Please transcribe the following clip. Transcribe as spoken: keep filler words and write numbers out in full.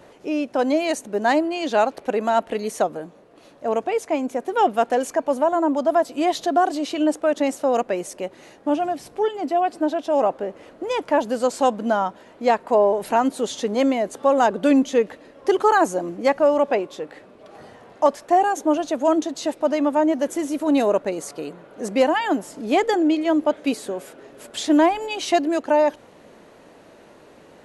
I to nie jest bynajmniej żart pryma aprilisowy. Europejska Inicjatywa Obywatelska pozwala nam budować jeszcze bardziej silne społeczeństwo europejskie. Możemy wspólnie działać na rzecz Europy. Nie każdy z osobna, jako Francuz czy Niemiec, Polak, Duńczyk, tylko razem, jako Europejczyk. Od teraz możecie włączyć się w podejmowanie decyzji w Unii Europejskiej. Zbierając jeden milion podpisów w przynajmniej siedmiu krajach